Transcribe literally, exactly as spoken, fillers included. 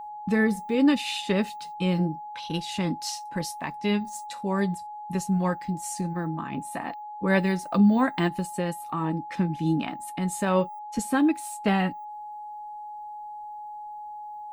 there's been a shift in patient perspectives towards this more consumer mindset, where there's a more emphasis on convenience. And so to some extent,